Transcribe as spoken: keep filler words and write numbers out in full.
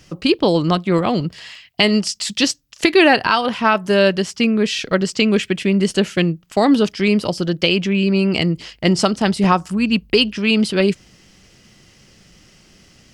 people, not your own. And to just figure that out, have the distinguish or distinguish between these different forms of dreams, also the daydreaming, and and sometimes you have really big dreams where you